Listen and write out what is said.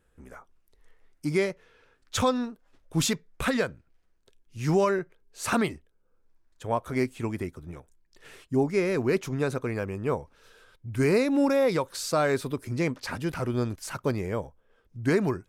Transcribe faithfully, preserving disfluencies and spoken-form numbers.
입니다. 이게 천구십팔 년 유월 삼일 정확하게 기록이 돼 있거든요. 이게 왜 중요한 사건이냐면요. 뇌물의 역사에서도 굉장히 자주 다루는 사건이에요. 뇌물,